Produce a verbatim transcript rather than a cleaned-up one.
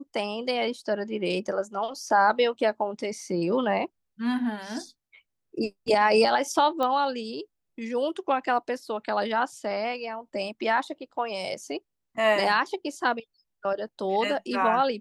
entendem a história direito, elas não sabem o que aconteceu, né? Uhum. E, e aí elas só vão ali junto com aquela pessoa que ela já segue há um tempo e acha que conhece, né? É, Acha que sabe a história toda e vão exato. ali